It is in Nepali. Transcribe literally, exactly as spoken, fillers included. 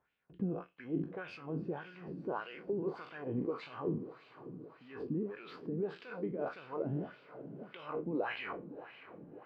त्यो पेटका समस्याहरूले साह्रै सताइरहेको छ। यसले मेरो सेमेस्टर बिगार्छ मलाई डर पो लाग्यो।